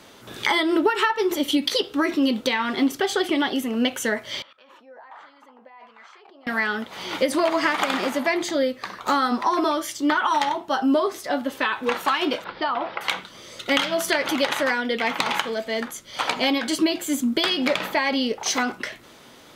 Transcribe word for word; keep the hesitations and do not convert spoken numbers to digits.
And what happens if you keep breaking it down, and especially if you're not using a mixer, if you're actually using a bag and you're shaking it around, is what will happen is eventually um, almost, not all, but most of the fat will find itself, and it'll start to get surrounded by phospholipids, and it just makes this big fatty chunk.